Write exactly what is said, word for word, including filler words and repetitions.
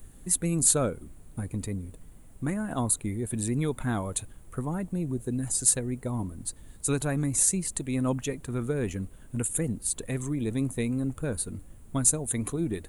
This being so, I continued, may I ask you if it is in your power to provide me with the necessary garments, so that I may cease to be an object of aversion and offence to every living thing and person, myself included?